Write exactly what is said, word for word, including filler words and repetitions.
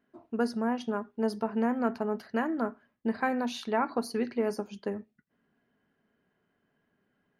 Безмежна, незбагненна та натхненна, нехай наш шлях освітлює завжди.